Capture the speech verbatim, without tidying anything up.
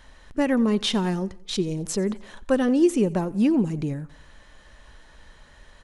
"Better, my child," she answered, "but uneasy about you, my dear."